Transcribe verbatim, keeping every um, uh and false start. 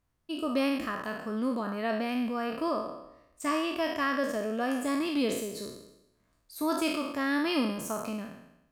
Bank खाता खोल्नु भनेर ब्याङ्क गएको, चाहिएका कागजहरू लैजानै बिर्सेछु। सोचेको कामै हुन सकेन।